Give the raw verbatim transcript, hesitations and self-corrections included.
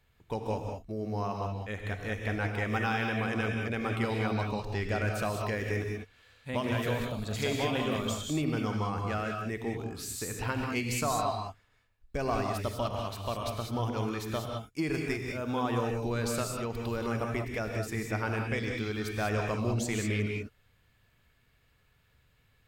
koko muu maailma ehkä, ehkä näkee. Mä näen enemmän, enemmän, enemmänkin ongelmakohtia Gareth Southgatein henkilön johtamisessa ja valinnoissa. Nimenomaan, ja niinku, se, että hän ei saa pelaajista parasta, parasta mahdollista irti maajoukkueessa johtuen aika pitkälti siitä hänen pelityylistään, joka mun silmiin